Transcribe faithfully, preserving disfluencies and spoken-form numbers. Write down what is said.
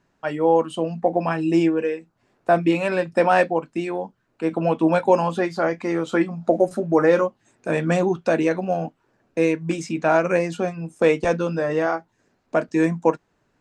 mayor, son un poco más libres. También en el tema deportivo, que como tú me conoces y sabes que yo soy un poco futbolero, también me gustaría como eh, visitar eso en fechas donde haya partidos importantes